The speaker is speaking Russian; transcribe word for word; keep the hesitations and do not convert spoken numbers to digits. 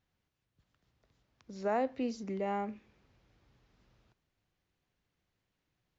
запись для